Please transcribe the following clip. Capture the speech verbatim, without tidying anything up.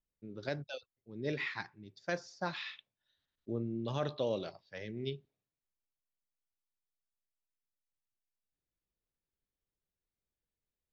نتغدى ونلحق نتفسح، والنهار طالع، فاهمني؟